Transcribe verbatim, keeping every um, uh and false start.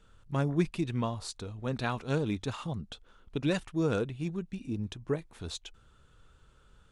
My wicked master went out early to hunt, but left word he would be in to breakfast.